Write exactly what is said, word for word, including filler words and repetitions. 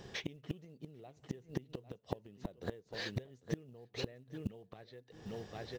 including in last year's State of the Province address. There is still no plan, no budget, no budget.